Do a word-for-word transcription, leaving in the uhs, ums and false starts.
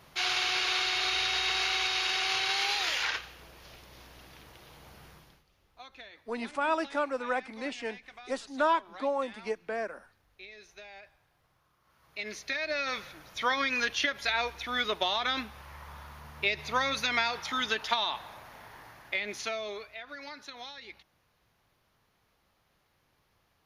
When you finally come to the recognition, it's not going to get better. Is that instead of throwing the chips out through the bottom, it throws them out through the top. And so every once in a while you